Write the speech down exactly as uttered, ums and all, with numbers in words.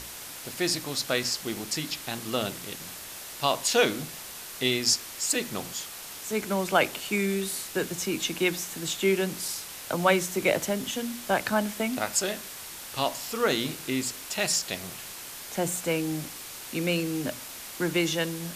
the physical space we will teach and learn in. Part two is signals. Signals like cues that the teacher gives to the students and ways to get attention, that kind of thing? That's it. Part three is testing. Testing, you mean revision